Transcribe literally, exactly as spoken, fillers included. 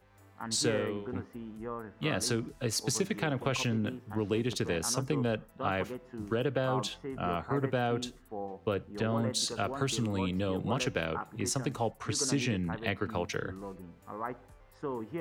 And so, here you're gonna see your yeah, so a specific kind of question related to this, something that I've read about, uh, heard about, but don't uh, personally know much about, is something called precision agriculture.